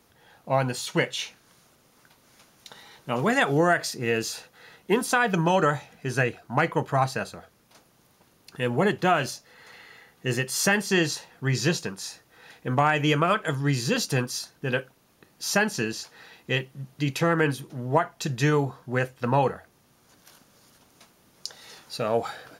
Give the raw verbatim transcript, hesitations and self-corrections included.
on the switch. Now the way that works is inside the motor is a microprocessor. And what it does is it senses resistance. And by the amount of resistance that it senses, it determines what to do with the motor. So